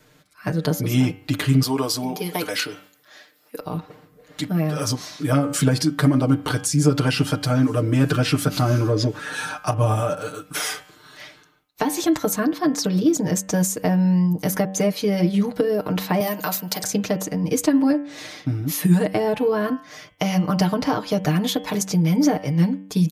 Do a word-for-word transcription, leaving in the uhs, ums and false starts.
Also das nee, ist halt die kriegen so oder so direkt Dresche. Ja. Die, ah, ja. Also ja, vielleicht kann man damit präziser Dresche verteilen oder mehr Dresche verteilen oder so. Aber äh, was ich interessant fand zu lesen, ist, dass ähm, es gab sehr viel Jubel und Feiern auf dem Taksimplatz in Istanbul mhm. für Erdogan ähm, und darunter auch jordanische PalästinenserInnen, die